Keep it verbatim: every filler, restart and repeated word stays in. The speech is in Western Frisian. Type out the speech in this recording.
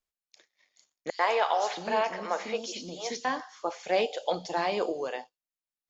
Nije ôfspraak mei Vicky Stienstra foar freed om trije oere.